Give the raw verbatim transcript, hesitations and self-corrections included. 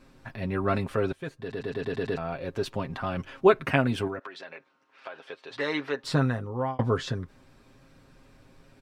and you're running for the fifth district uh, at this point in time. What counties were represented by the fifth district? Davidson and Robertson.